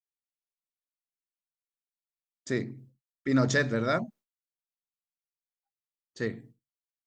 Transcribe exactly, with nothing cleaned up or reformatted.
Sí. Pinochet, ¿verdad? Sí.